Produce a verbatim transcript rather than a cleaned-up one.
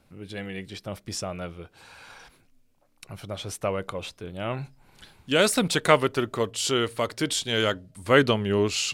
będziemy mieli gdzieś tam wpisane w, w nasze stałe koszty, nie? Ja jestem ciekawy tylko, czy faktycznie jak wejdą już